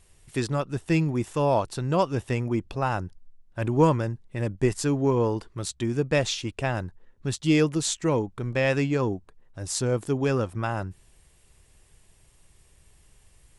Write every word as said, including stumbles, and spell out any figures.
Life is not the thing we thought, and not the thing we plan, and woman, in a bitter world, must do the best she can, must yield the stroke, and bear the yoke, and serve the will of man.